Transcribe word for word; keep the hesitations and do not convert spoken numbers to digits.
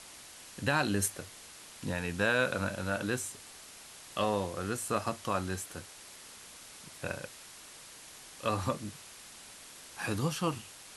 ده على الليستة. يعني ده انا انا لسه، اه لسه حاطه على الليستة. ف اه حداشر.